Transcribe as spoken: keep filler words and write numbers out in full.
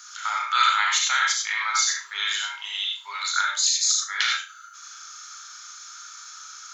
Under Einstein's famous equation, E equals mc squared,